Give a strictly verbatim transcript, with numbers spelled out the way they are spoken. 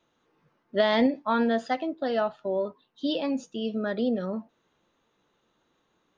Then, on the second playoff hole, he and Steve Marino